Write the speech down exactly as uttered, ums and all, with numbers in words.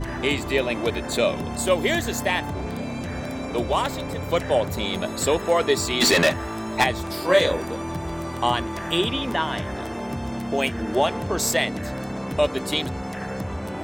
He's dealing with a toe. So here's a stat for you. The Washington football team so far this season has trailed on eighty-nine point one percent of the team's